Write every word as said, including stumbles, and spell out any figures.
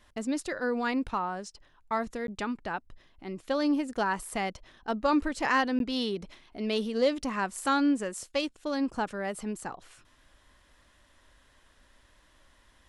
As Mister Irwine paused, Arthur jumped up and, filling his glass, said, "A bumper to Adam Bede, and may he live to have sons as faithful and clever as himself."